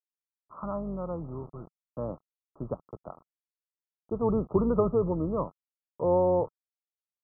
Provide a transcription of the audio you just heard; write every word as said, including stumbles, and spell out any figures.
하나님 나라의 유업을 네, 주지 않겠다. 그래서 우리 고린도전서에 보면요, 어,